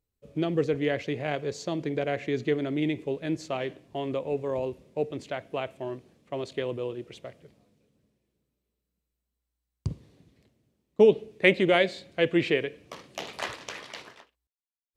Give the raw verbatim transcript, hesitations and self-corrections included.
numbers that we actually have is something that actually has given a meaningful insight on the overall OpenStack platform from a scalability perspective. Cool. Thank you, guys. I appreciate it.